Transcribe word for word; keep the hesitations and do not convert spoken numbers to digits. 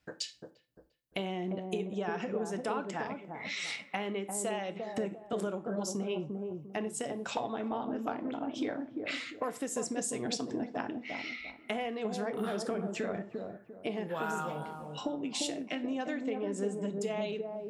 And, and it, yeah, it was a dog tag. And it and said it the, the little girl's name. name. And it said, call my mom if I'm not here, or if this is missing or something like that. And it was right when I was going through it. And wow. I was like, holy shit. And the other thing is, is the day